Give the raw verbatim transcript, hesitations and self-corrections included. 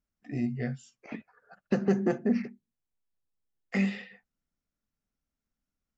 digas.